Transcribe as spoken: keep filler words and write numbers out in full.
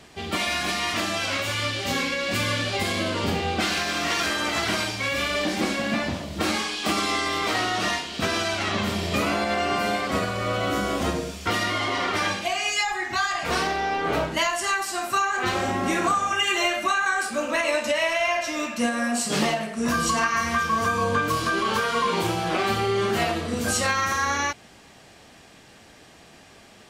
So let the good times roll. Let the good times